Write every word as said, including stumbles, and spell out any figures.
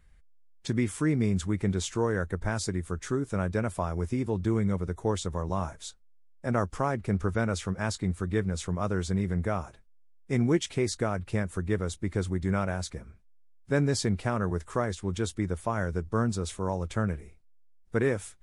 To be free means we can destroy our capacity for truth and identify with evil doing over the course of our lives. And our pride can prevent us from asking forgiveness from others and even God. In which case God can't forgive us because we do not ask Him. Then this encounter with Christ will just be the fire that burns us for all eternity. But if,